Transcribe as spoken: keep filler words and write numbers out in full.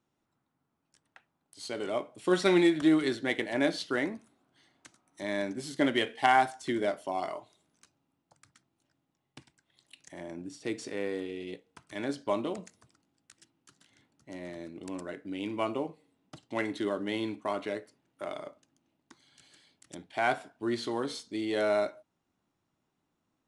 to set it up. The first thing we need to do is make an N S string, and this is going to be a path to that file. And this takes a N S bundle, and we want to write main bundle. It's pointing to our main project, uh, and path resource. The uh,